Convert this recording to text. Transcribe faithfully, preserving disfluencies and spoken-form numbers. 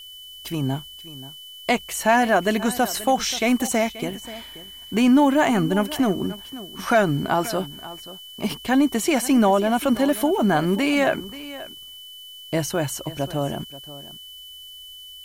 Kvinna. Ekshärad eller Gustavsfors, jag är inte säker. Det är i norra änden av Knon. Sjön alltså. Kan inte se signalerna från telefonen. Det är S O S-operatören.